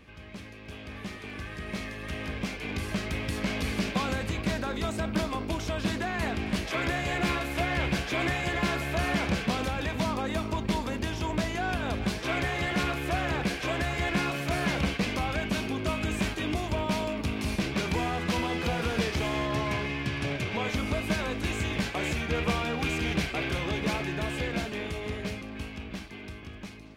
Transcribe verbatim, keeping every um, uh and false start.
On a dit que d'avion simplement pour changer d'air. J'en ai rien à faire, j'en ai rien à faire. On allait voir ailleurs pour trouver des jours meilleurs. J'en ai rien à faire, j'en ai rien à faire. Il paraîtrait pourtant que c'est émouvant de voir comment crèvent les gens. Moi je préfère être ici, assis devant un whisky, à te regarder danser la nuit.